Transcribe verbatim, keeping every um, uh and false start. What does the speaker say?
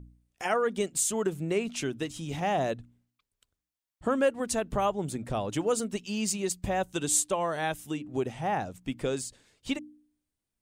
arrogant sort of nature that he had, Herm Edwards had problems in college. It wasn't the easiest path that a star athlete would have because he didn't